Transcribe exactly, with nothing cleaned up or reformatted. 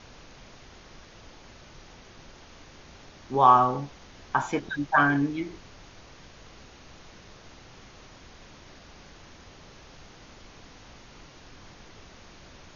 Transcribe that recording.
Wow, a settanta anni.